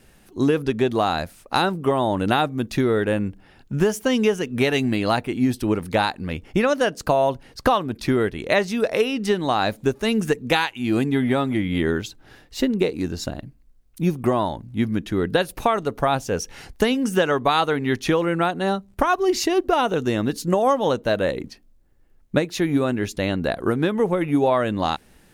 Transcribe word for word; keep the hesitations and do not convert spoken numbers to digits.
lived a good life. I've grown and I've matured, and this thing isn't getting me like it used to would have gotten me. You know what that's called? It's called maturity. As you age in life, the things that got you in your younger years shouldn't get you the same. You've grown. You've matured. That's part of the process. Things that are bothering your children right now probably should bother them. It's normal at that age. Make sure you understand that. Remember where you are in life.